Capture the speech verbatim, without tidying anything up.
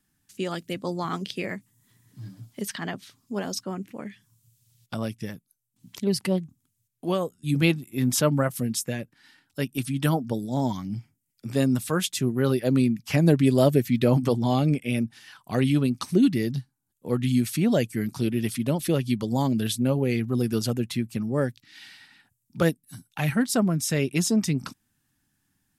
feel like they belong here. Mm-hmm. Is kind of what I was going for. I like that. It was good. Well, you made in some reference that, like, if you don't belong, then the first two really, I mean, can there be love if you don't belong? And are you included, or do you feel like you're included? If you don't feel like you belong, there's no way really those other two can work. But I heard someone say, isn't inc-